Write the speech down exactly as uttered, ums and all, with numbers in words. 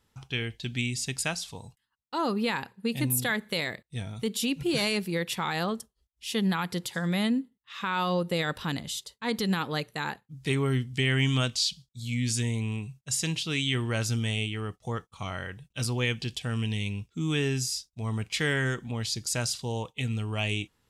to be successful? Oh, yeah. We could and, start there. Yeah. The G P A of your child should not determine how they are punished. I did not like that. They were very much using essentially your resume, your report card as a way of determining who is more mature, more successful, in the right